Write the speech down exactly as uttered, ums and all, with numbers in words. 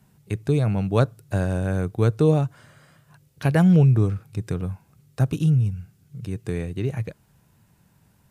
Itu yang membuat uh, gue tuh kadang mundur gitu loh, tapi ingin gitu ya. Jadi agak